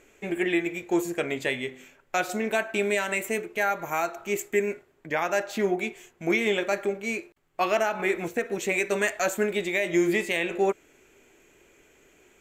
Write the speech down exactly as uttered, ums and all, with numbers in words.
Wicket लेने की कोशिश करनी चाहिए। अश्विन का टीम में आने से क्या भारत की स्पिन ज़्यादा अच्छी होगी? मुझे नहीं लगता, क्योंकि अगर आप मुझसे पूछेंगे तो मैं अश्विन की जगह यूजी चहल को